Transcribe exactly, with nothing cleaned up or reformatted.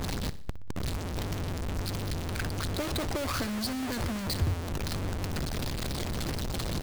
Кто такой Хэмзин Ахмед?